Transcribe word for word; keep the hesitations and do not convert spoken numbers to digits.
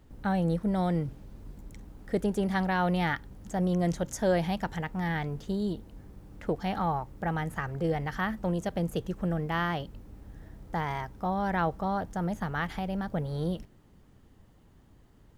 เอาอย่างนี้คุณนนท์คือจริงๆทางเราเนี่ยจะมีเงินชดเชยให้กับพนักงานที่ถูกให้ออกประมาณสามเดือนนะคะตรงนี้จะเป็นสิทธิ์ที่คุณนนท์ได้แต่ก็เราก็จะไม่สามารถให้ได้มากกว่านี้